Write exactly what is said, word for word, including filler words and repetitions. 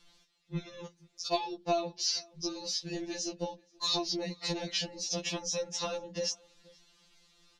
It's all about those invisible cosmic connections that transcend time and distance.